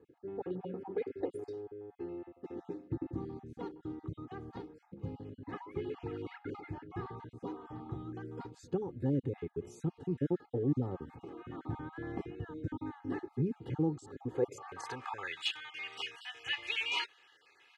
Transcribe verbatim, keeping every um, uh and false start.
What do you want for breakfast? Start their day with something they'll all love. New Kellogg's Cornflakes Instant Porridge.